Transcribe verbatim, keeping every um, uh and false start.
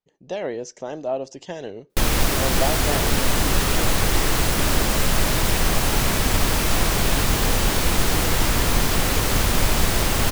Darius climbed out of the canoe and went back down.